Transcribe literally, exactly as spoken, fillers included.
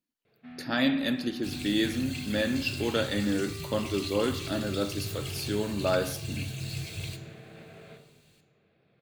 Kein endliches Wesen, Mensch oder Engel konnte solch eine Satisfaktion leisten.